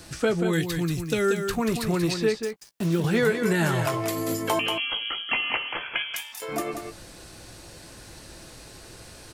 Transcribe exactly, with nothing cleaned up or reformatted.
February twenty-third, twenty twenty-six, and you'll hear it now.